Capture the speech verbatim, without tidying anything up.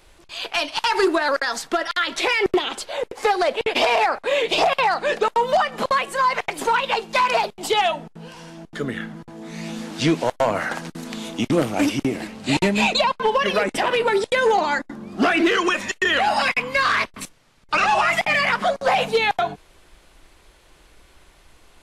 and everywhere else, but I cannot fill it here, here, the one place that I've been trying to get into! Come here. You are. You are right here. You hear me? Yeah, but why don't you tell me where you are? Right here with you! You are not! I don't want it, I don't believe you!